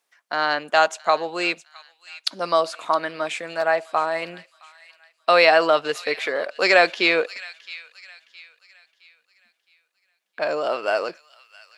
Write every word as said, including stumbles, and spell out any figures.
Um, that's probably the most common mushroom that I find. Oh yeah, I love this picture. Look at how cute. I love that. Look.